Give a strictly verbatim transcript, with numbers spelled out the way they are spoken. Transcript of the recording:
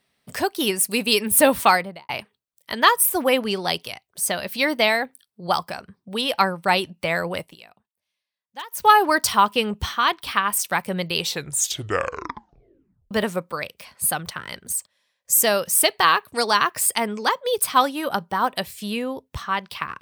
cookies we've eaten so far today. And that's the way we like it. So if you're there, welcome. We are right there with you. That's why we're talking podcast recommendations today. Bit of a break sometimes. So sit back, relax, and let me tell you about a few podcasts.